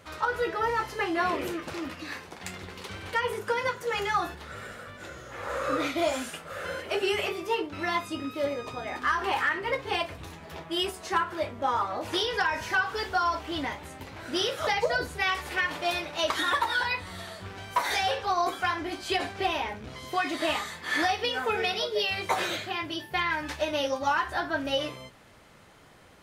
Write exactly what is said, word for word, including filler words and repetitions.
Oh, it's like going up to my nose. Guys, it's going up to my nose. if you if you take breaths, you can feel the cold air. Okay, I'm gonna pick these chocolate balls. These are chocolate ball peanuts. These special snacks have been a popular staple from Japan. For Japan, living for many years, it can be found in a lot of amazing.